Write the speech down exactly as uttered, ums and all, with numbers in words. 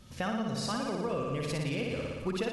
found on the side of a road near San Diego, which